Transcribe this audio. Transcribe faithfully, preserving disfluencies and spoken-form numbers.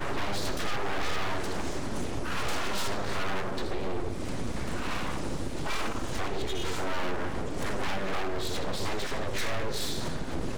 Thank you for providing all this to us. Thanks for the choice.